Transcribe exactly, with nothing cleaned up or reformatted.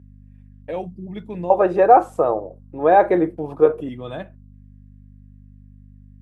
É o público nova geração, não é aquele público antigo, né?